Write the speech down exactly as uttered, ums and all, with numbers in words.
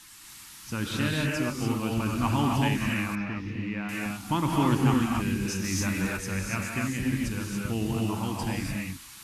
So shout out to all those players, the whole team on our the uh, Final Four is coming to sneeze out there, so outstanding effort to Paul and the whole team.